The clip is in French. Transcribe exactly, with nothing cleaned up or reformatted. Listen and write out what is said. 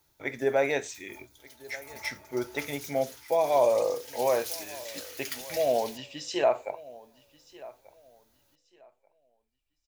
Avec des baguettes, c'est tu peux techniquement pas. euh, ouais, c'est c'est techniquement difficile à faire.